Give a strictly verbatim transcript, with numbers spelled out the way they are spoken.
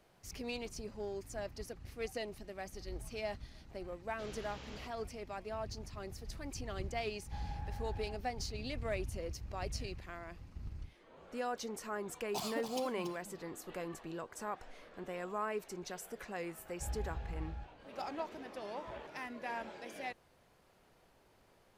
This community hall served as a prison for the residents here. They were rounded up and held here by the Argentines for twenty-nine days before being eventually liberated by two para. The Argentines gave no warning residents were going to be locked up, and they arrived in just the clothes they stood up in. We got a knock on the door and um, they said